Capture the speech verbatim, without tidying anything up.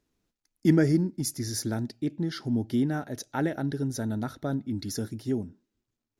Immerhin ist dieses Land ethnisch homogener als alle anderen seiner Nachbarn in dieser Region.